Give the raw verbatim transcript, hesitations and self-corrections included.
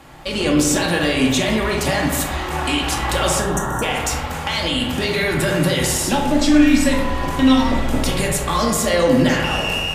Stadium Saturday, January tenth. It doesn't get any bigger than this. L'opportunity, c'est non. Tickets on sale now.